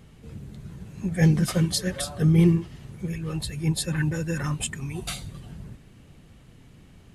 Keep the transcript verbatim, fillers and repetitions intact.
When the sun sets, the men will once again surrender their arms to me.